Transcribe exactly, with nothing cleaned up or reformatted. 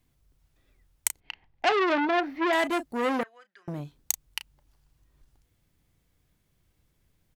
eye nɔvi aɖe koe le wo dome.